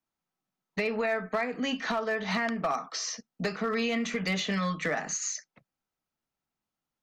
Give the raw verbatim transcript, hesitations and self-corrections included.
They wear brightly colored hanboks, the Korean traditional dress.